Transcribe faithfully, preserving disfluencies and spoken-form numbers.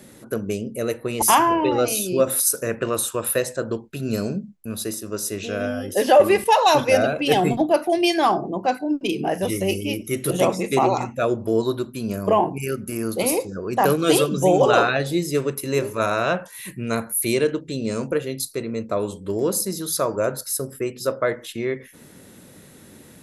Também, ela é conhecida pela sua, Ai, é, pela sua festa do Pinhão. Não sei se você já hum, eu já ouvi falar, vendo experimentou. pinhão. Nunca comi, não. Nunca comi, mas eu sei que Gente, tu eu já tem que ouvi falar. experimentar o bolo do Pinhão. Pronto. Meu Deus do céu. Então, Eita, nós tem vamos em bolo? Lages e eu vou te levar na Feira do Pinhão para a gente experimentar os doces e os salgados que são feitos a partir